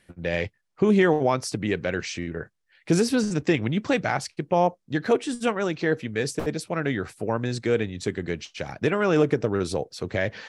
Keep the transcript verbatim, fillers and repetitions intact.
day. Who here wants to be a better shooter? Because this was the thing. When you play basketball, your coaches don't really care if you missed. They just want to know your form is good and you took a good shot. They don't really look at the results, okay?